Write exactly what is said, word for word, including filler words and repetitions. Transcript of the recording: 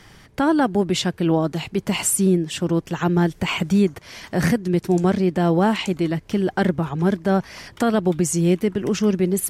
طالبوا بشكل واضح بتحسين شروط العمل، تحديد خدمة ممرضة واحدة لكل أربع مرضى، طالبوا بزيادة بالأجور بنسبة